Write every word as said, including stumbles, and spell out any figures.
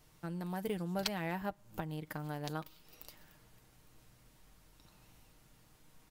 அந்த மாதிரி ரொம்பவே அழகாக பண்ணியிருக்காங்க அதெல்லாம்.